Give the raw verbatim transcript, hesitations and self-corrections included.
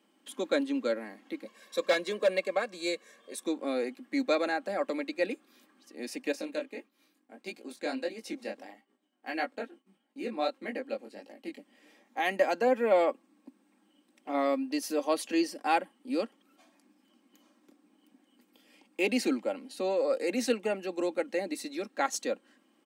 उसको कंज्यूम कर रहा है, ठीक है। सो कंज्यूम करने के बाद ये इसको एक प्यूपा बनाता है ऑटोमेटिकली सिक्रेशन करके, ठीक है, उसके अंदर ये छिप जाता है एंड आफ्टर ये माउथ में डेवलप हो जाता है, ठीक है। And other this हॉस्ट्रीज are your एरिसुल्कर्म। सो एरिसुल्कर्म जो ग्रो करते हैं, दिस इज योर कास्टर,